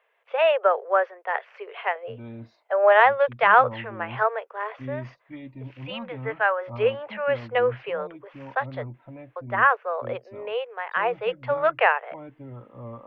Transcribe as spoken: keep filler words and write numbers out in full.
Say, but wasn't that suit heavy? And when I looked out through my helmet glasses, it seemed as if I was digging through a snowfield with such a dazzle it made my eyes ache to look at it.